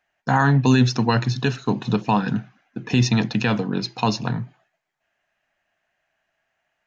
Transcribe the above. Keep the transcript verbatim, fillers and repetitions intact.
Baring believes the work is difficult to define, that piecing it together is puzzling.